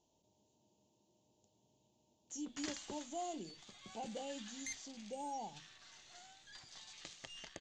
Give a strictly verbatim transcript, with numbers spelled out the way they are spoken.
Тебе сказали, подойди сюда.